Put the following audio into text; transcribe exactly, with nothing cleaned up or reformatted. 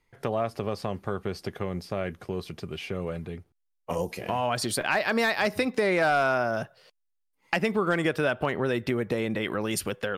The Last of Us on purpose to coincide closer to the show ending. Okay. Oh, I see what you're saying. I, I mean, I, I think they, uh, I think we're going to get to that point where they do a day and date release with their